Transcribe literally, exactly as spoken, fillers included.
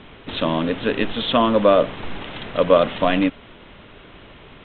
song. It's a, it's a song about about finding